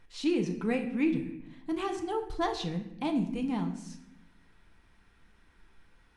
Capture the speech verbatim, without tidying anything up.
She is a great reader and has no pleasure in anything else.